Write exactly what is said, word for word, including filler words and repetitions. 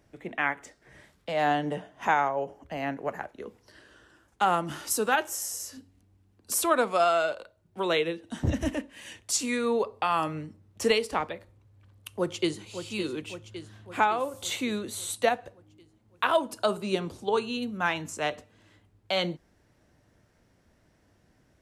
you can act and how and what have you. Um, so that's sort of uh, related to um, today's topic, which is which huge, is, which is, which how is, to step out of the employee mindset and